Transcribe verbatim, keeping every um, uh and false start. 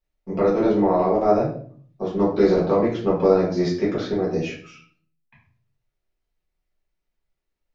A temperatures molt elevada, els nuclis atòmics no poden existir per si mateixos.